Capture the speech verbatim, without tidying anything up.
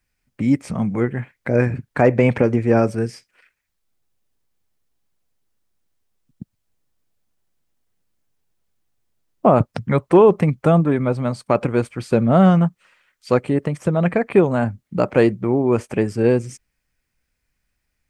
Pizza, um hambúrguer. Cai, cai bem pra aliviar às vezes. Ó, eu tô tentando ir mais ou menos quatro vezes por semana. Só que tem semana que é aquilo, né? Dá pra ir duas, três vezes.